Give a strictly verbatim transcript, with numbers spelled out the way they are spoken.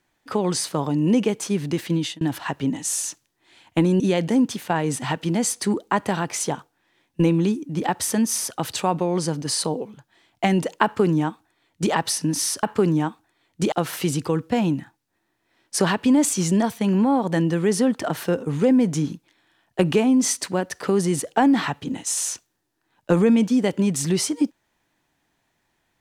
calls for a negative definition of happiness. And he identifies happiness to ataraxia, namely the absence of troubles of the soul, and aponia, the absence, aponia, the of physical pain. So happiness is nothing more than the result of a remedy against what causes unhappiness, a remedy that needs lucidity.